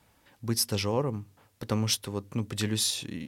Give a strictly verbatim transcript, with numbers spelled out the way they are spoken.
быть стажером, потому что вот, ну, поделюсь